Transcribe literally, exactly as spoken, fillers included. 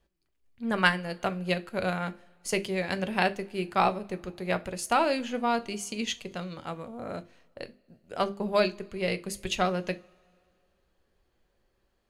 на мене, там як е, всякі енергетики і кава, типу, то я перестала їх вживати, і сішки, там, або е, алкоголь, типу, я якось почала так